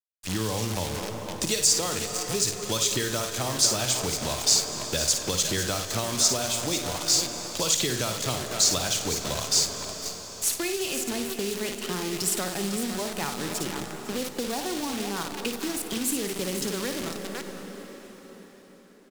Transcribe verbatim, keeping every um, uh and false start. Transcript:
your own home. To get started, visit plushcare.com slash weight loss. That's plushcare.com slash weight loss. plushcare.com slash weight loss. Spring is my favorite time to start a new workout routine. With the weather warming up, it feels easier to get into the rhythm.